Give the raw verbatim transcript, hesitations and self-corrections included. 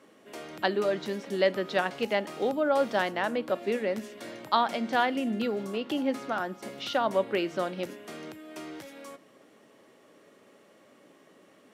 Allu Arjun's leather jacket and overall dynamic appearance are entirely new, making his fans shower praise on him.